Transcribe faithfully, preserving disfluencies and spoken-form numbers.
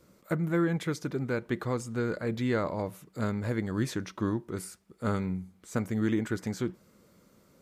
I'm very interested in that because the idea of um, having a research group is um, something really interesting. So